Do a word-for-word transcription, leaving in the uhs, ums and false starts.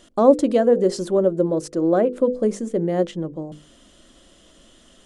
Altogether, this is one of the most delightful places imaginable.